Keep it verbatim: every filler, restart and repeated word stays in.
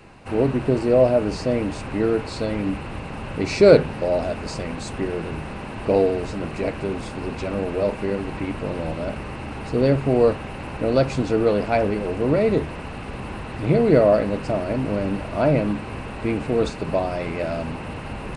Well, because they all have the same spirit, same, they should all have the same spirit and goals and objectives for the general welfare of the people and all that. So therefore, you know, elections are really highly overrated. And here we are in a time when I am being forced to buy um,